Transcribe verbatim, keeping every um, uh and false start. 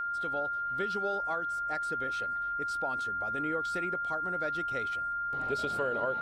Festival Visual Arts Exhibition. It's sponsored by the New York City Department of Education. This was for an art